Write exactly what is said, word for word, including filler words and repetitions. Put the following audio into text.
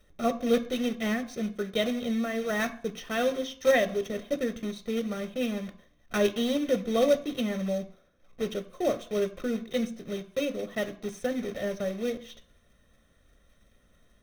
uplifting an axe and forgetting in my wrath the childish dread which had hitherto stayed my hand, I aimed a blow at the animal, which of course would have proved instantly fatal had it descended as I wished.